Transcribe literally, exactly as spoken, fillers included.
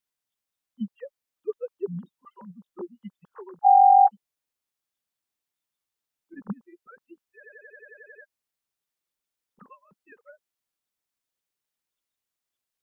Сейчас, кто совсем не искушен в истории психологии. Предметы профессия. Глава первая.